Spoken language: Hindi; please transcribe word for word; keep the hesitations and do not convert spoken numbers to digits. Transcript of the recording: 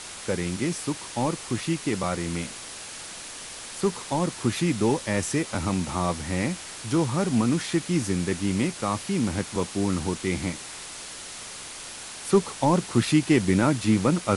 करेंगे सुख और खुशी के बारे में। सुख और खुशी दो ऐसे अहम भाव हैं जो हर मनुष्य की जिंदगी में काफी महत्वपूर्ण होते हैं। सुख और खुशी के बिना जीवन